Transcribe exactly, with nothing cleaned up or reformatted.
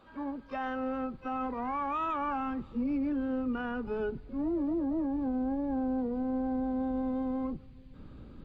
كالفراش المبثوث